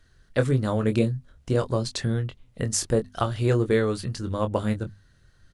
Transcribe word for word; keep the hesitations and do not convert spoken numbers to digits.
Every now and again, the outlaws turned and sped a hail of arrows into the mob behind them.